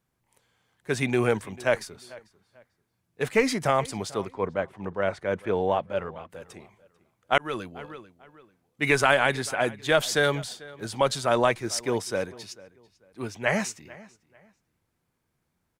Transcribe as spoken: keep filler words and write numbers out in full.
because he knew him from Texas. If Casey Thompson was still the quarterback from Nebraska, I'd feel a lot better about that team. I really would. Because I, I just, I, Jeff Sims, as much as I like his skill set, it just it was nasty.